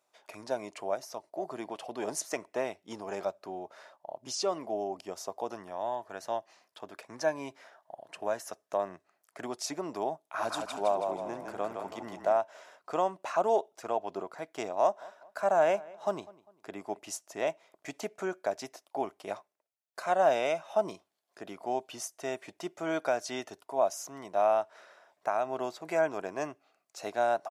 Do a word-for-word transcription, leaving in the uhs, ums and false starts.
굉장히 좋아했었고, 그리고 저도 연습생 때 이 노래가 또 어, 미션곡이었었거든요. 그래서 저도 굉장히 어, 좋아했었던, 그리고 지금도 아주, 아주 좋아하고 있는, 있는 그런, 그런 곡입니다. 그럼 바로 들어보도록 할게요. 카라의 허니, 그리고 비스트의 뷰티풀까지 듣고 올게요. 카라의 허니, 그리고 비스트의 뷰티풀까지 듣고 왔습니다. 다음으로 소개할 노래는 제가